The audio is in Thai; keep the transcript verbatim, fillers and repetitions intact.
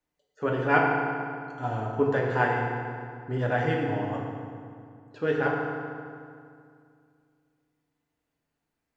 สวัสดีครับอ่าคุณแต่งไทยมีอะไรให้หมอช่วยครับ